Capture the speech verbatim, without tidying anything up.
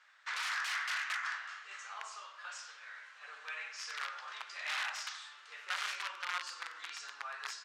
It's also customary at a wedding ceremony to ask if anyone knows of a reason why this